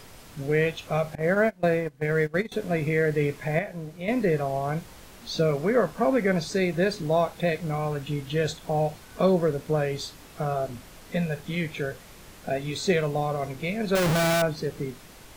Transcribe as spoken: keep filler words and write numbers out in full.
which apparently very recently here the patent ended on. So we are probably going to see this lock technology just all over the place um, in the future. Uh, you see it a lot on Ganzo knives. If the